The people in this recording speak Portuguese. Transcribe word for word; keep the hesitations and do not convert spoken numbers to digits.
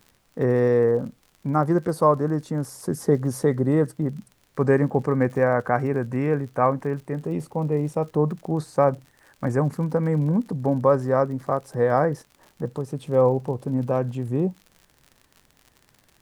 Na vida pessoal dele, ele tinha se- se- segredos que poderiam comprometer a carreira dele e tal, então ele tenta esconder isso a todo custo, sabe? Mas é um filme também muito bom, baseado em fatos reais. Depois, se você tiver a oportunidade de ver.